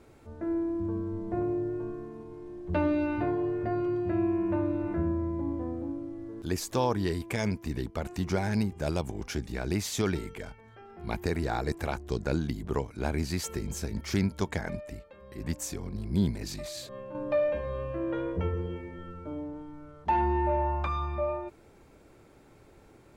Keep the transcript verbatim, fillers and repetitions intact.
Le storie e i canti dei partigiani dalla voce di Alessio Lega, materiale tratto dal libro La Resistenza in cento canti, edizioni Mimesis.